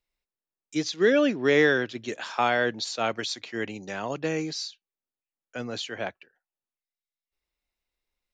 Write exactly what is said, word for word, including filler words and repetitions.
It's really rare to get hired in cybersecurity nowadays unless you're Hector.